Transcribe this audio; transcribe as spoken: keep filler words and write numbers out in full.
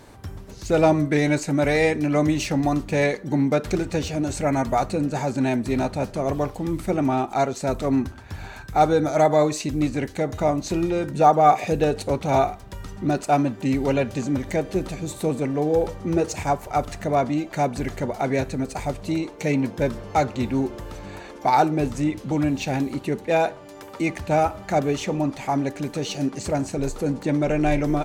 سلام بين سمري نلومي شمونتي قنبت كل تشحن اسران اربعة زحزنا مزيناتات تغربلكم فلما ارساتهم ابي معرباوي سيدني زركب كونسل بزعبا حدث اوتا مصامدي ولد زملكت تحسو زلو مصحف ابت كبابي كاب زركب ابيات مصحفتي كينبب اجيدو بعل مزي بونن شهن اثيوبيا إكتا كاب شمونت حملة كل تشحن اسران سلستن جمرنا يلوما